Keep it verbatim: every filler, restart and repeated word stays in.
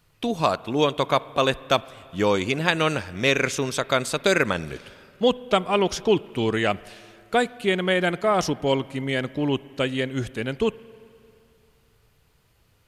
Tuhat luontokappaletta, joihin hän on Mersunsa kanssa törmännyt. Mutta aluksi kulttuuria. Kaikkien meidän kaasupolkimien kuluttajien yhteinen tuttu.